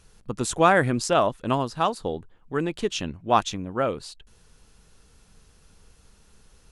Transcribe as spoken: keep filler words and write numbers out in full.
But the squire himself and all his household were in the kitchen watching the roast.